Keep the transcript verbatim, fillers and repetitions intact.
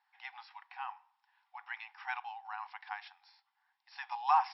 Forgiveness would come, would bring incredible ramifications. You see, the lust